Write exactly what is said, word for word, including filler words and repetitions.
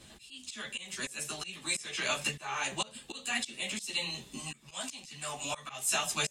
piqued your interest as the lead researcher of the guide? What what got you interested in wanting to know more about Southwest